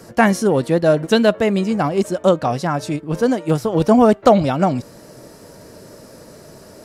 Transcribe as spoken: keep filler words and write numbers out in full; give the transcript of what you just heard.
但是我觉得真的被民进党一直恶搞下去，我真的有时候我真的会动摇那种